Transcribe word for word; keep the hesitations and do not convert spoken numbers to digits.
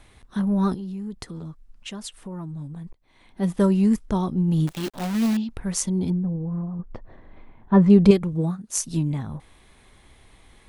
I want you to look just for a moment as though you thought me the only person in the world, as you did once, you know.